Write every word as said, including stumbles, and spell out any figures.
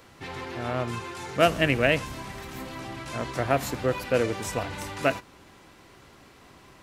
Um, well, anyway, uh, perhaps it works better with the slides. But